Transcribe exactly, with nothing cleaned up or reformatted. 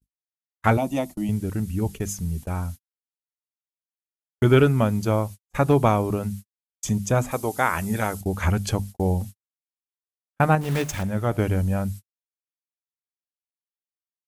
갈라디아 교인들을 미혹했습니다. 그들은 먼저 사도 바울은 진짜 사도가 아니라고 가르쳤고 하나님의 자녀가 되려면